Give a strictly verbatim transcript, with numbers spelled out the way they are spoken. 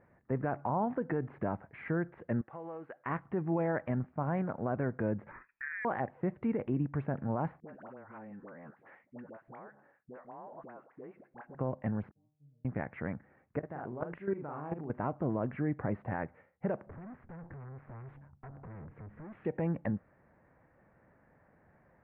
They've got all the good stuff, shirts and polos, activewear, and fine leather goods, all at fifty to eighty percent less than other high-end brands. In Westmart, they're all about safe, ethical, and responsible manufacturing. Get that luxury vibe without the luxury price tag. Hit up Prince dot com slash upgrade for free shipping and